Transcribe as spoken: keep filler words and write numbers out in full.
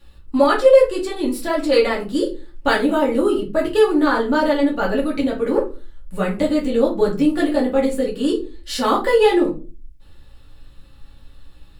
Modular kitchen install చేయడానికి పనివాళ్ళు ఇప్పటికే ఉన్న అల్మారాలను పగలగొట్టినప్పుడు వంటగదిలో బొద్దింకలు కనపడేసరికి షాక్ అయ్యాను.